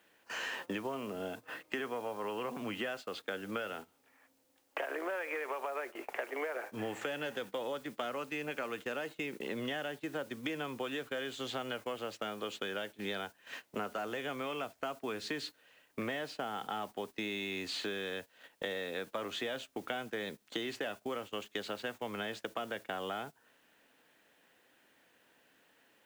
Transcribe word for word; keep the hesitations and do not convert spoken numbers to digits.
Λοιπόν, κύριε Παπαπροδρόμου, γεια σας, καλημέρα. Καλημέρα κύριε Παπαδάκη, καλημέρα. Μου φαίνεται ότι παρότι είναι καλοκαιράκι, μια ρακή θα την πίναμε πολύ ευχαρίστως αν ερχόσασταν εδώ στο Ηράκλειο για να, να τα λέγαμε όλα αυτά που εσείς μέσα από τις ε, ε, παρουσιάσεις που κάνετε και είστε ακούραστος και σας εύχομαι να είστε πάντα καλά.